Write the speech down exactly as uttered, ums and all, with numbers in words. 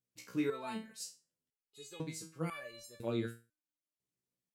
clear aligners. Just don't be surprised if all your